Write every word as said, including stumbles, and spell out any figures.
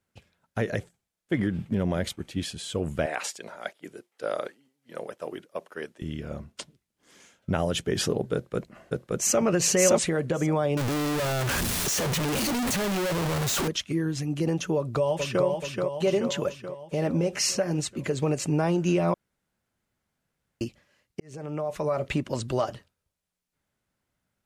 I, I figured, you know, my expertise is so vast in hockey that, uh, you know, I thought we'd upgrade the um, knowledge base a little bit. But but, but some of the sales some, here at W I N D uh, said to me, anytime you ever want to switch gears and get into a golf a show, golf show, get show, into it. Show, and it makes sense because when it's ninety hours, is in an awful lot of people's blood.